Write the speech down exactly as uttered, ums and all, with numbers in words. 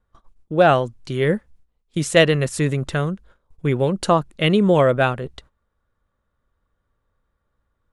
"Well, dear," he said in a soothing tone, "we won't talk any more about it."